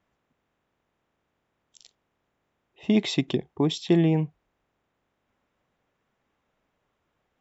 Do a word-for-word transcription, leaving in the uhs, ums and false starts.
фиксики пластилин